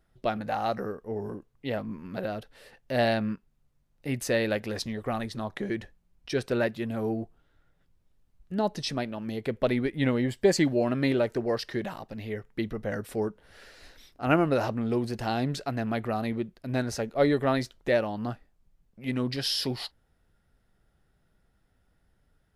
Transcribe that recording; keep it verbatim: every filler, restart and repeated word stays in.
by my dad, or or yeah, my dad, um, he'd say like, listen, your granny's not good, just to let you know. Not that she might not make it, but he, you know, he was basically warning me like the worst could happen here. Be prepared for it. And I remember that happening loads of times. And then my granny would, and then it's like, oh, your granny's dead on now. You know, just so.